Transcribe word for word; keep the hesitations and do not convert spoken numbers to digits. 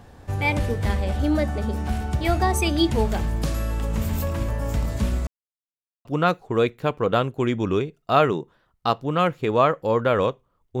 पैर टूटा है, हिम्मत नहीं, योगा से ही होगा। আপোনাক সুৰক্ষা প্ৰদান কৰিবলৈ আৰু আপোনাৰ সেৱাৰ অৰ্ডাৰত